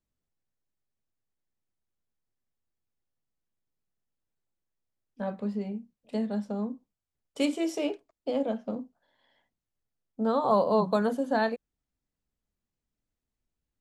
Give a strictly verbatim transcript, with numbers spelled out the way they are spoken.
Ah, pues sí, tienes razón. Sí, sí, sí, tienes razón. ¿No? O, o conoces a alguien.